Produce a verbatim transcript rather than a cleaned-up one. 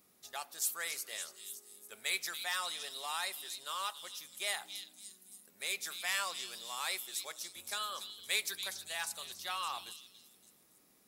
Jot this phrase down. The major value in life is not what you get. The major value in life is what you become. The major question to ask on the job is,